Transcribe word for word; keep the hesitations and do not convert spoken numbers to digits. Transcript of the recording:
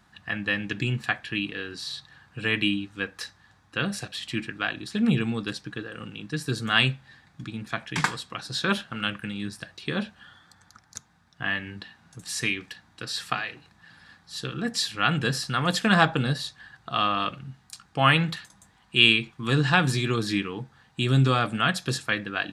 and then the bean factory is ready with the substituted values. Let me remove this because I don't need this. This is my bean factory post processor. I'm not going to use that here, and I've saved this file. So let's run this. Now what's going to happen is um, point A will have zero zero even though I have not specified the value.